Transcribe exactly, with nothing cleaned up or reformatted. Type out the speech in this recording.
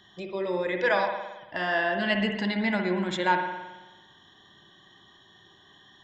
di colore, però eh, non è detto nemmeno che uno ce l'ha